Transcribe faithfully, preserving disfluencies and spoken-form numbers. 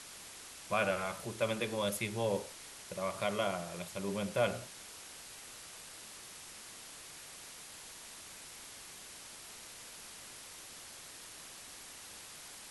para justamente, como decís vos, trabajar la, la salud mental.